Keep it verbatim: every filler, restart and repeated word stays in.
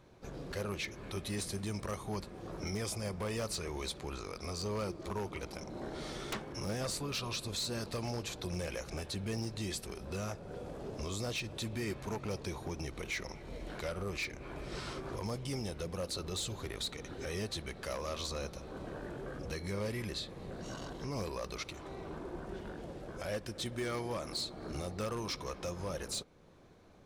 Короче, тут есть один проход. Местные боятся его использовать, называют проклятым. Но я слышал, что вся эта муть в туннелях на тебя не действует, да? Ну, значит, тебе и проклятый ход нипочем. Короче, помоги мне добраться до Сухаревской, а я тебе калаш за это. Договорились? Ну и ладушки. А это тебе аванс. На дорожку отоварится.